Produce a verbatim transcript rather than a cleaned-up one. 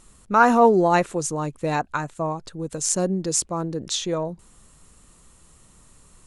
My whole life was like that, I thought, with a sudden despondent chill.